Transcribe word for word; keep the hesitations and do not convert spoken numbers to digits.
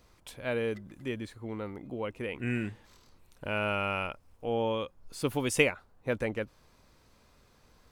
är det det diskussionen går kring. Mm. Uh, och så får vi se helt enkelt.